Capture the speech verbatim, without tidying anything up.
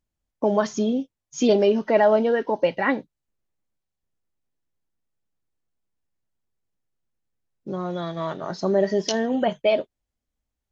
¿Cómo así? Si él me dijo que era dueño de Copetrán. No, no, no, no, eso merece eso es un bestero.